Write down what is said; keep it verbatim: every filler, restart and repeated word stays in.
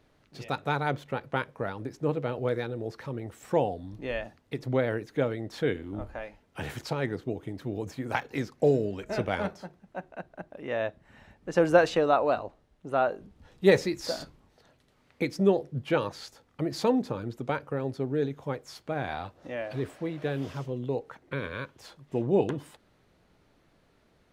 just yeah. that, that abstract background. It's not about where the animal's coming from, yeah. it's where it's going to. Okay. And if a tiger's walking towards you, that is all it's about. Yeah. So does that show that well? Is that... Yes, it's, that... it's not just... I mean, sometimes the backgrounds are really quite spare. Yeah. And if we then have a look at the wolf,